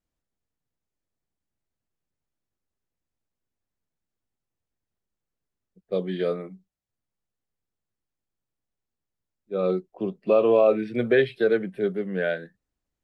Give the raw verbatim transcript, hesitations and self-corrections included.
Tabii canım. Ya Kurtlar Vadisi'ni beş kere bitirdim yani.